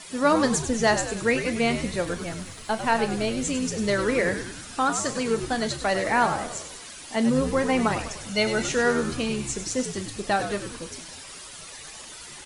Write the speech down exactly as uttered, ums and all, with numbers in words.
The Romans possessed the great advantage over him of having magazines in their rear, constantly replenished by their allies, and move where they might, they were sure of obtaining subsistence without difficulty.